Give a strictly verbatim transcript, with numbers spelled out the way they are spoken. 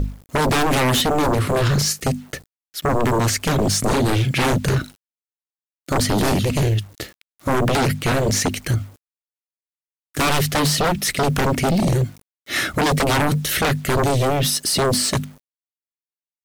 Och ibland rör sig människorna hastigt, som om de var skamsna eller rädda. De ser löjliga ut och har bleka ansikten. Därefter sluts klippan till igen och lite grått flackande ljus syns sött